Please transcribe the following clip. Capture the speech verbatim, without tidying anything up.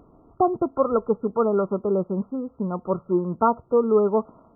tanto por lo que suponen los hoteles en sí, sino por su impacto luego